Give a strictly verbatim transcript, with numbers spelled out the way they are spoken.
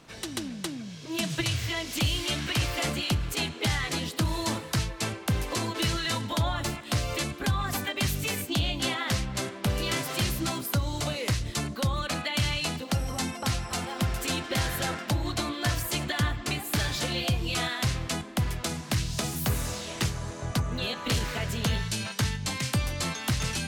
Не приходи, не приходи, тебя не жду. Убил любовь, ты просто без стеснения. Я, стиснув зубы, гордая иду. Тебя забуду навсегда, без сожаления. Не приходи.